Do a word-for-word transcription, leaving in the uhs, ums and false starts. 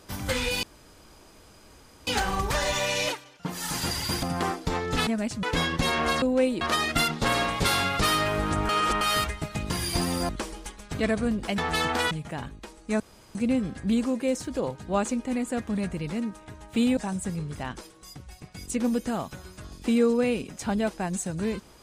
要买什么？微。 여러분 안녕하십니까? 여기는 미국의 수도 워싱턴에서 보내드리는 브이오에이 방송입니다. 지금부터 브이오에이 저녁 방송을